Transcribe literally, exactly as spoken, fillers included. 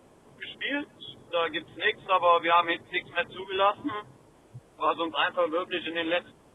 gespielt, da gibt's nichts, aber wir haben jetzt nichts mehr zugelassen, was uns einfach wirklich in den letzten